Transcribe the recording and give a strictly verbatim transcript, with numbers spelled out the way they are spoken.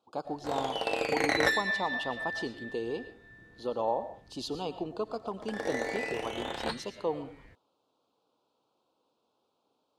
Các quốc gia, một yếu tố quan trọng trong phát triển kinh tế. Do đó, chỉ số này cung cấp các thông tin cần thiết để hoạch định chính sách công,